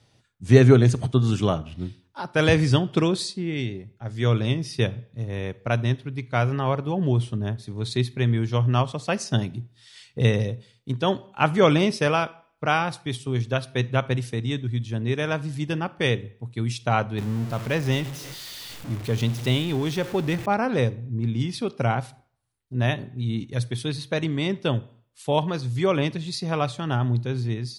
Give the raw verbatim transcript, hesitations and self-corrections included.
vê a violência por todos os lados, né? A televisão trouxe a violência é, para dentro de casa na hora do almoço, né? Se você espremer o jornal, só sai sangue. É, então, a violência, ela, para as pessoas das, da periferia do Rio de Janeiro, ela é vivida na pele, porque o Estado ele não está presente e o que a gente tem hoje é poder paralelo, milícia ou tráfico, né? E as pessoas experimentam formas violentas de se relacionar, muitas vezes,